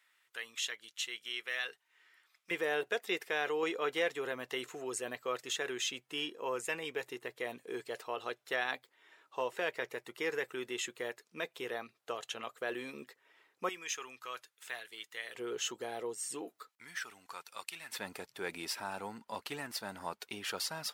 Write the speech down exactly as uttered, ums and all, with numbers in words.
segítségével. Mivel Petrét Károly a Gyergyóremetei Fúvózenekart is erősíti, a zenei betéteken őket hallhatják. Ha felkeltettük érdeklődésüket, megkérem, tartsanak velünk. Mai műsorunkat felvételről sugározzuk. Műsorunkat a kilencvenkettő egész három, a kilencvenhat és a száz